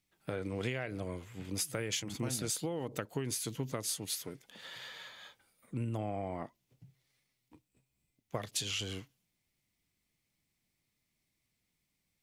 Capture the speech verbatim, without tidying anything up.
ну, реального в настоящем ну, смысле понятно. Слова, такой институт отсутствует. Но партия же